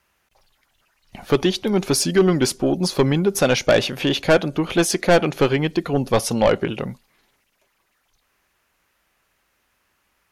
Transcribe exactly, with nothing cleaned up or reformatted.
Verdichtung und Versiegelung des Bodens vermindert seine Speicherfähigkeit und Durchlässigkeit und verringert die Grundwasserneubildung.